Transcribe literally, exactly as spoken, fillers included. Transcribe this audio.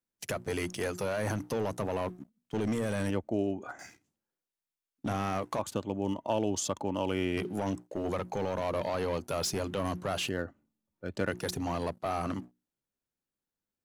pelikieltoja. Eihän tuolla tavalla tuli mieleen joku nämä kaksituhattaluvun alussa, kun oli Vancouver, Colorado ajoilta ja siellä Donald Brashear löi törkeästi mailla päähän